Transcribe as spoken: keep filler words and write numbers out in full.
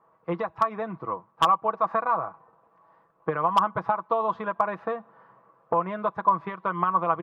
Ella está ahí dentro, está la puerta cerrada. Pero vamos a empezar todos, si le parece, poniendo este concierto en manos de la Virgen.